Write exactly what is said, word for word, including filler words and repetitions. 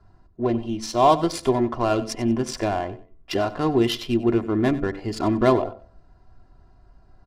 When he saw the storm clouds in the sky, Jaka wished he would have remembered his umbrella.